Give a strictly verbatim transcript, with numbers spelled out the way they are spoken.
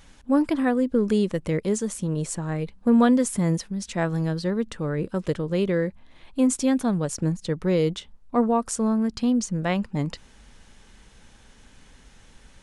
One can hardly believe that there is a seamy side when one descends from his travelling observatory a little later and stands on Westminster Bridge or walks along the Thames Embankment.